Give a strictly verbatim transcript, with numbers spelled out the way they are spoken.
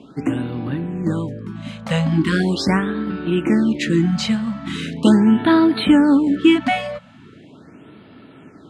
的温柔，等到下一个春秋，等到秋也被